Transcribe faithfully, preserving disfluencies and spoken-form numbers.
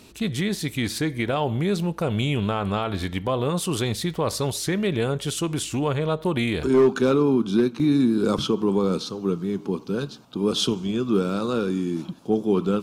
que disse que seguirá o mesmo caminho na análise de balanços em situação semelhante sob sua relatoria. Eu quero dizer que a sua provocação para mim é importante, estou assumindo ela e concordando